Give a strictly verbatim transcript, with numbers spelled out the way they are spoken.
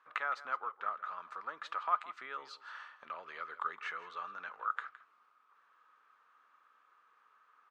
podcast network dot com for links to Hockey Feels and all the other great shows on the network.